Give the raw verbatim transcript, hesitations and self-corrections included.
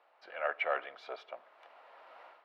in our charging system.